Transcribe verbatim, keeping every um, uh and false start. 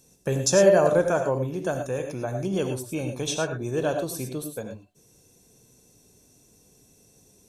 Pentsaera horretako militanteek langile guztien kexak bideratu zituzten.